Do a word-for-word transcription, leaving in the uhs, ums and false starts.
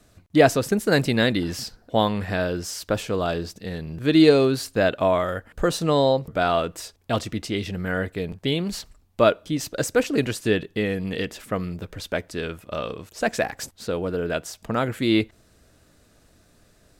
Yeah, so since the nineteen nineties, Huang has specialized in videos that are personal about L G B T Asian American themes, but he's especially interested in it from the perspective of sex acts. So whether that's pornography,